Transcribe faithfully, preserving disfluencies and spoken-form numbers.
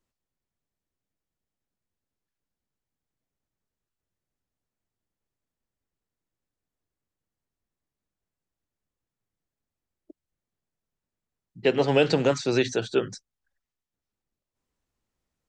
Die hatten das Momentum ganz für sich, das stimmt.